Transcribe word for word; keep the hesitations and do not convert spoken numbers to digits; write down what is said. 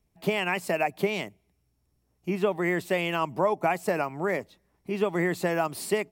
Can. I said, I can. He's over here saying I'm broke. I said I'm rich. He's over here saying I'm sick.